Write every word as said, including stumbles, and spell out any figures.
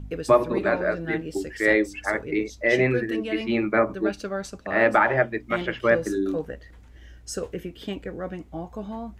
It was three dollars and ninety-six cents. So it is cheaper than getting the rest of our supplies. And it was COVID. So if you can't get rubbing alcohol,